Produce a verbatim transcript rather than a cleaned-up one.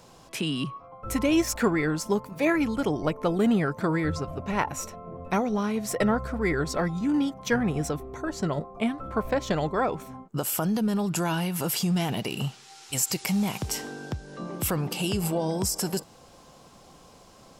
T. Today's careers look very little like the linear careers of the past. Our lives and our careers are unique journeys of personal and professional growth. The fundamental drive of humanity is to connect. From cave walls to the